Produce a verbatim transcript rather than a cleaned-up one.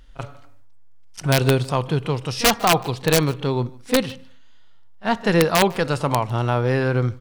verður þá tuttugasta og sjötta ágúst, þremur dögum fyrr. Þetta er hið ágætasta mál, þannig að við erum